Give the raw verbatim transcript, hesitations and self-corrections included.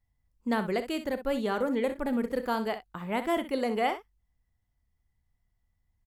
நான் விளக்கேத்துறப்ப யாரோ நிழற்படம் எடுத்திருக்காங்க, அழகா இருக்குல்லங்க?